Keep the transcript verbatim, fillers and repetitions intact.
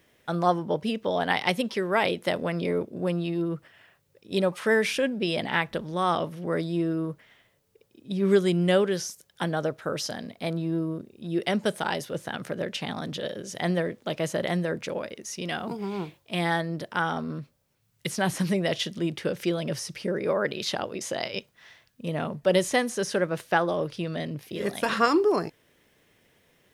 unlovable people. And I, I think you're right that when you when you you know, prayer should be an act of love where you you really notice another person and you you empathize with them for their challenges and their, like I said, and their joys, you know. Mm-hmm. And um, it's not something that should lead to a feeling of superiority, shall we say, you know, but it sends a sort of a fellow human feeling. It's a humbling.